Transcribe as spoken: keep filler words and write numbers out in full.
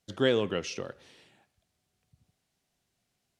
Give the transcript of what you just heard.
It's a great little grocery store.